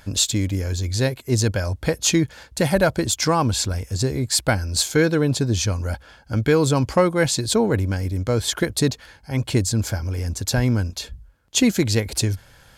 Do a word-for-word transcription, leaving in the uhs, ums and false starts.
Studios exec Isabelle Petchou to head up its drama slate as it expands further into the genre and builds on progress it's already made in both scripted and kids and family entertainment. Chief Executive